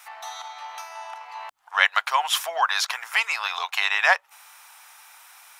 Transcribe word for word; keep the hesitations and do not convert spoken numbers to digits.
Red McCombs Ford is conveniently located at